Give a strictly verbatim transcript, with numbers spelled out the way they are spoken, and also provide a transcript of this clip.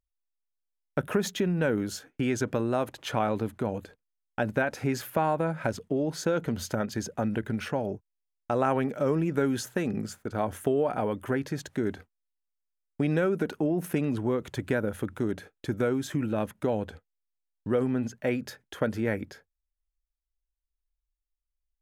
A Christian knows he is a beloved child of God, and that his Father has all circumstances under control, allowing only those things that are for our greatest good. We know that all things work together for good to those who love God. Romans eight twenty-eight.